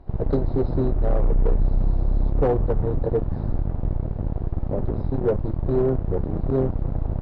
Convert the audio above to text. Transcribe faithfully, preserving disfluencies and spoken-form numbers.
I can see now it is called the matrix. What you see, what you feel, what you hear.